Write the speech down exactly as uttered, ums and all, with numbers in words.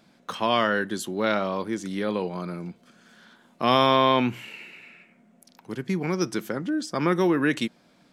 card as well. He has a yellow on him. Um, would it be one of the defenders? I'm going to go with Ricky.